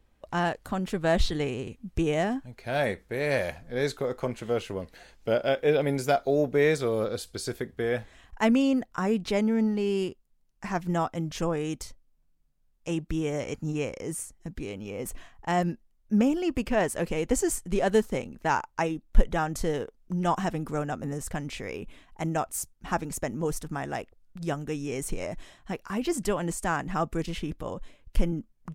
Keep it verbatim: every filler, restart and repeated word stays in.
Uh, controversially, beer. Okay, beer. It is quite a controversial one. But, uh, I mean, is that all beers or a specific beer? I mean, I genuinely have not enjoyed a beer in years. A beer in years. Um, mainly because, okay, this is the other thing that I put down to not having grown up in this country and not having spent most of my, like, younger years here. Like, I just don't understand how British people can